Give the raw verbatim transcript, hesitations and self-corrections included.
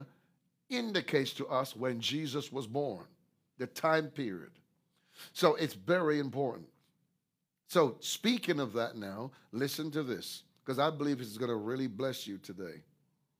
indicates to us when Jesus was born, the time period. So it's very important. So speaking of that now, listen to this, because I believe this is going to really bless you today.